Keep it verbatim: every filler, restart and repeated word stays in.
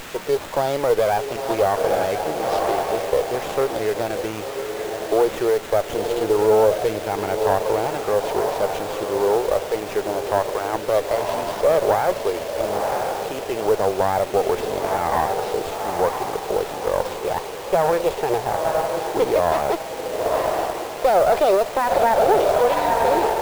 The disclaimer that I think we often make in these schools is that there certainly are going to be boys who are exceptions to the rule of things I'm going to talk around, and girls who are exceptions to the rule of things you're going to talk around. But as you said, wisely, in keeping with a lot of what we're seeing in our offices and working with boys and girls. Yeah. Yeah, we're just trying to help. We are. So, okay, let's talk about race. What do you think?